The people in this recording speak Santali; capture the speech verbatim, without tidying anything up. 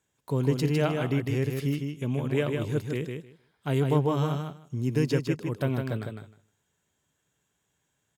ᱠᱚᱞᱮᱡᱽ ᱨᱮᱭᱟᱜ ᱟᱹᱰᱤ ᱰᱷᱮᱨ ᱯᱷᱤ ᱮᱢᱚᱜ ᱨᱮᱭᱟᱜ ᱩᱭᱦᱟᱹᱨ ᱛᱮ ᱟᱭᱳᱼᱵᱟᱵᱟᱣᱟᱜ ᱧᱤᱫᱟᱹ ᱡᱟᱹᱯᱤᱫ ᱚᱴᱟᱝ ᱟᱠᱟᱱᱟ ᱾